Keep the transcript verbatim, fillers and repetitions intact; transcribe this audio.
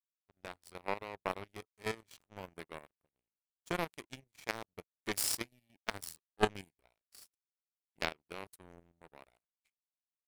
لحظه ها را برای عشق ماندگار کنید، چرا که این شب قصه‌ای از امید است. یلداتون مبارک.